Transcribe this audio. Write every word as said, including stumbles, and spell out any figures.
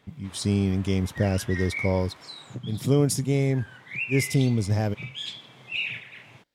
you've seen in games past where those calls influenced the game. This team was having